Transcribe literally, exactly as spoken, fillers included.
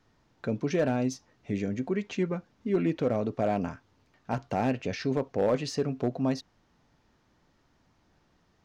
Campos Gerais, região de Curitiba e o litoral do Paraná. À tarde, a chuva pode ser um pouco mais